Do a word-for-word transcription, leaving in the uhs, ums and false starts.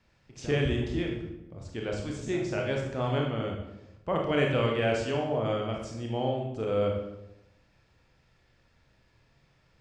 Quelle équipe! Parce que la Swiss League, ça reste quand même un, pas un point d'interrogation. Euh, Martini monte. Euh,